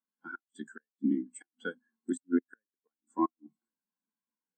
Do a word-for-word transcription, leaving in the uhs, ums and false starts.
perhaps to create a new chapter, was to create a file